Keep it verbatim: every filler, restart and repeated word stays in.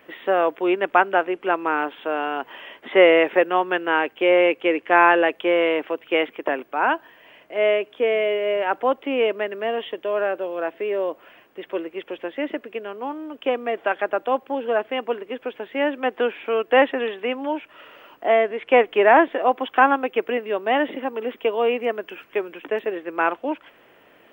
που είναι πάντα δίπλα μας σε φαινόμενα και καιρικά αλλά και φωτιές κτλ. Ε, και από ό,τι με ενημέρωσε τώρα το Γραφείο της Πολιτικής Προστασίας, επικοινωνούν και με τα κατατόπους Γραφεία Πολιτικής Προστασίας με τους τέσσερις δήμους ε, της Κέρκυρας, όπως κάναμε και πριν δύο μέρες. Είχα μιλήσει και εγώ ίδια με τους, και με τους τέσσερις δημάρχους